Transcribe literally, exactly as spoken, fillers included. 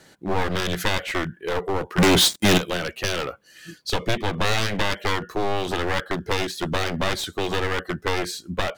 were manufactured or produced in Atlantic Canada. So people are buying backyard pools at a record pace, they're buying bicycles at a record pace, but